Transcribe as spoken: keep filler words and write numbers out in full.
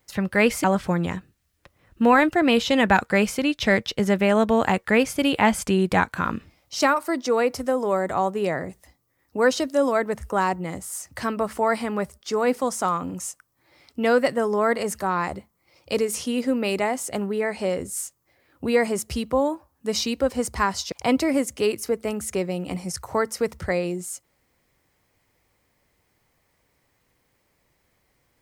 from Grace, California. More information about Grace City Church is available at grace city s d dot com. Shout for joy to the Lord, all the earth. Worship the Lord with gladness. Come before him with joyful songs. Know that the Lord is God. It is he who made us, and we are his. We are his people, the sheep of his pasture. Enter his gates with thanksgiving and his courts with praise.